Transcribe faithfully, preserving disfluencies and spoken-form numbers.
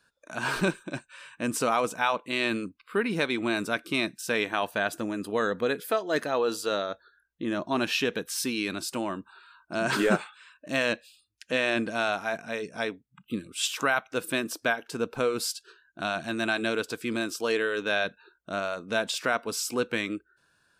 And so I was out in pretty heavy winds. I can't say how fast the winds were, but it felt like I was, uh, you know, on a ship at sea in a storm. Uh, yeah. and and uh, I, I, I, you know, strapped the fence back to the post. Uh, and then I noticed a few minutes later that uh, that strap was slipping.